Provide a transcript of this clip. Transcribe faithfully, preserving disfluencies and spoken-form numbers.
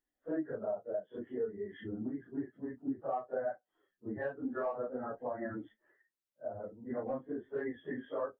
think about that security issue. And we, we, we, we thought that. We had them drawn up in our plans. Uh, you know, once this phase two start,